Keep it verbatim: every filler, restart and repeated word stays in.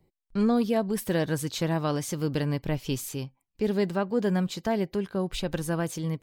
Но я быстро разочаровалась в выбранной профессии. Первые два года нам читали только общеобразовательный